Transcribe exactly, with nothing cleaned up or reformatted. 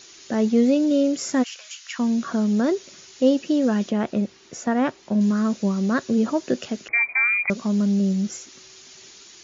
by using names such as Chong Herman, A P Rajah, and Syed Omar Mohamed. We hope to capture the common names.